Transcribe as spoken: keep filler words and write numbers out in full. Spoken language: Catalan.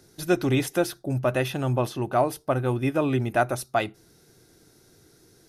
Grups de turistes competeixen amb els locals per gaudir del limitat espai.